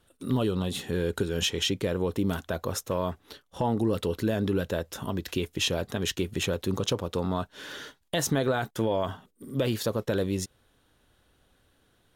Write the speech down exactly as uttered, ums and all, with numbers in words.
Nagyon nagy közönség siker volt, imádták azt a hangulatot, lendületet, amit képviseltem, és képviseltünk a csapatommal. Ezt meglátva behívtak a televízió.